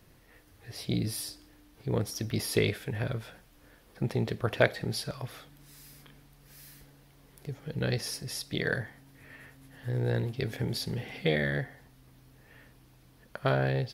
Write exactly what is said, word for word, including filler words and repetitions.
because he's he wants to be safe and have something to protect himself. Give him a nice spear, and then give him some hair, eyes.